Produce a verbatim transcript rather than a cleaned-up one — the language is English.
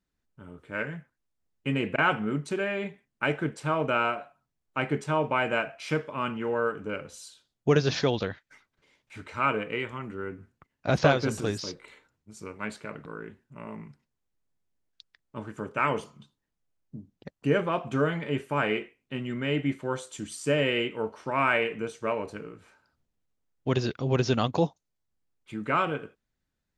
Okay. In a bad mood today, I could tell that I could tell by that chip on your this. What is a shoulder? You got it, eight hundred. I A feel like thousand, this is please. like this is a nice category. Um, okay, for a thousand. Give up during a fight, and you may be forced to say or cry this relative. What is it? What is an uncle? You got it.